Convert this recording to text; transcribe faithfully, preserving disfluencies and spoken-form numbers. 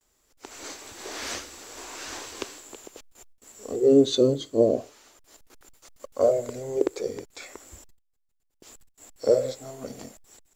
I'm going to search for unlimited. There is no meaning.